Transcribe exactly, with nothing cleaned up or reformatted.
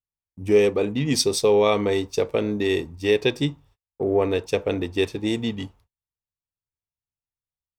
joyebal ɗiɗi so sowamai capanɗe jetati wona capanɗe jetati e ɗiɗi.